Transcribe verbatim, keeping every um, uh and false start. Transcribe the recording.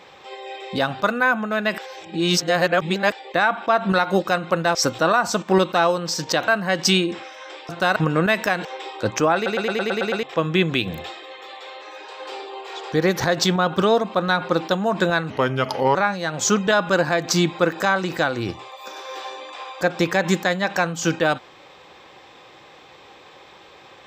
yang pernah menunaikan ibadah haji dapat melakukan pendaftaran setelah sepuluh tahun sejak haji menunaikan kecuali pembimbing. Spirit Haji Mabrur pernah bertemu dengan banyak orang yang sudah berhaji berkali-kali. Ketika ditanyakan sudah